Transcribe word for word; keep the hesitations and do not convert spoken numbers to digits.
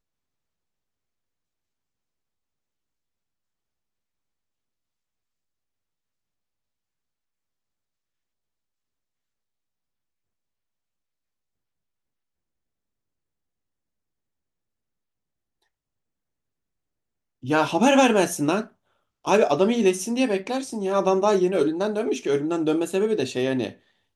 Ya haber vermezsin lan. Abi adam iyileşsin diye beklersin ya. Adam daha yeni ölümden dönmüş ki. Ölümden dönme sebebi de şey hani.